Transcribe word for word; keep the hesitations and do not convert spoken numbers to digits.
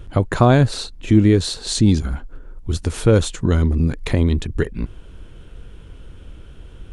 how Caius Julius Caesar was the first Roman that came into Britain.